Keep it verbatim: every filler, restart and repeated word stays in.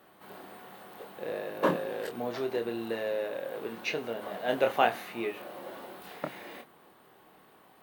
موجودة بال بالchildren under five year.